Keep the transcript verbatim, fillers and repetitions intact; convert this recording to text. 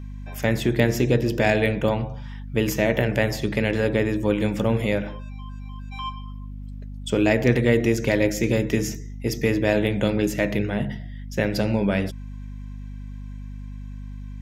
Friends, you can see that this bell ringtone will set, and friends, you can adjust guys this volume from here. So like that guys, this Galaxy guys, this space bell ringtone will set in my Samsung mobile.